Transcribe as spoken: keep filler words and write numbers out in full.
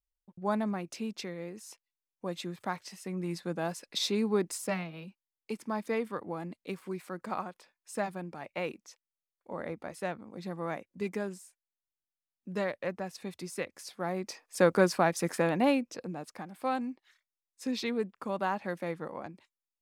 one of my teachers, when she was practicing these with us, she would say, it's my favorite one if we forgot seven by eight or eight by seven, whichever way, because there that's fifty-six, right? So it goes five, six, seven, eight, and that's kind of fun. So she would call that her favorite one.